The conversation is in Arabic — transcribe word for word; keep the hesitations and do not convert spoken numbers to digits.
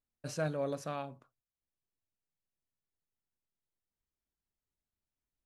سهل ولا صعب؟